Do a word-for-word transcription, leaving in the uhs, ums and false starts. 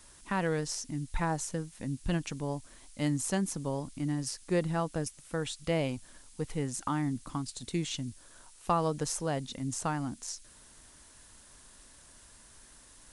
Hatteras, impassive, impenetrable, insensible, in as good health as the first day, with his iron constitution, followed the sledge in silence.